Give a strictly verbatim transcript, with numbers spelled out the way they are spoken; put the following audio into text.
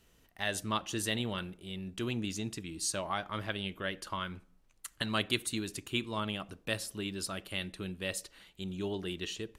as much as anyone in doing these interviews. So I, I'm having a great time. And my gift to you is to keep lining up the best leaders I can to invest in your leadership